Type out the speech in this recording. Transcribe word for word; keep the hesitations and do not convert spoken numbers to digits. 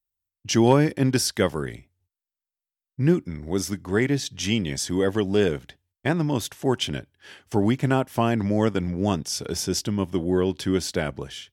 Joy and discovery. Newton was the greatest genius who ever lived, and the most fortunate, for we cannot find more than once a system of the world to establish.